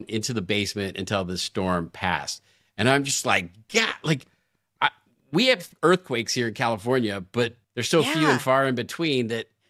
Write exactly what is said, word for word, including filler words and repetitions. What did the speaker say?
into the basement until the storm passed. And I'm just like, yeah, like I, we have earthquakes here in California, but they're so yeah. few and far in between that